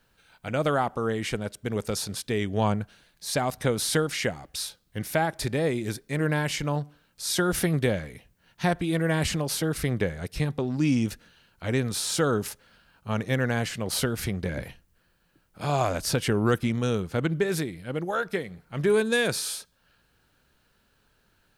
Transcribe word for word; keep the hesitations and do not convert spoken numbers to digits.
Another operation that's been with us since day one, South Coast Surf Shops. In fact, today is International Surfing Day. Happy International Surfing Day. I can't believe I didn't surf on International Surfing Day. Oh, that's such a rookie move. I've been busy. I've been working. I'm doing this.